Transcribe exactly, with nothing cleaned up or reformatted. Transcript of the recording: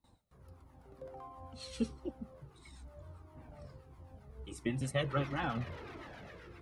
He spins his head right round.